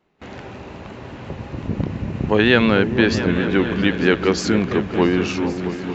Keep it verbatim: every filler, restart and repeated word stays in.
военная песня, видеоклип. Я косынка повяжу.